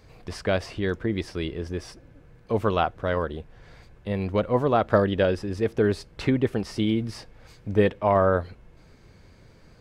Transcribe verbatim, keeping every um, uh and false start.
discuss here previously is this overlap priority. And what overlap priority does is if there's two different seeds that are